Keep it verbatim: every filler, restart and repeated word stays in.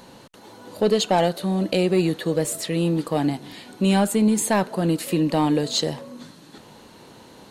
خودش براتون عیب یوتیوب استریم میکنه. نیازی نیست صبر کنید فیلم دانلود شه.